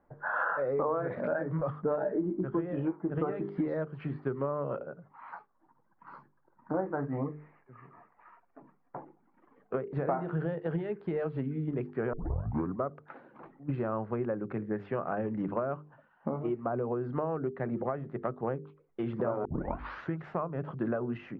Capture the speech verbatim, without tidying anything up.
Ouais, ouais. Bah, il, il faut rien, toujours que rien toi, qu'hier, justement. Euh... Ouais, vas-y. Oui, j'allais bah. dire rien, rien qu'hier, j'ai eu une expérience Google Maps où j'ai envoyé la localisation à un livreur mmh. et malheureusement, le calibrage n'était pas correct et je l'ai envoyé à cinq cents mètres de là où je suis.